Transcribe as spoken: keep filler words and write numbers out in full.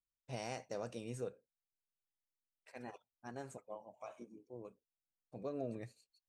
แพ้แต่ว่าเก่งที่สุดขนาดมานั่งสำรองของปาทีพูดผมก็งงเลย